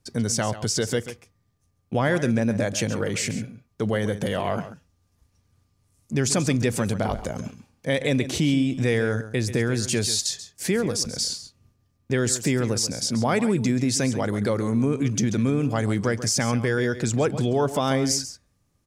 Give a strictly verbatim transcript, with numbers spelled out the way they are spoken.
in the South Pacific? Why are the men of that generation the way that they are? There's something different about them. And the key there is there is just fearlessness. There is fearlessness. And why do we do these things? Why do we go to a moon, do the moon? Why do we break the sound barrier? Because what glorifies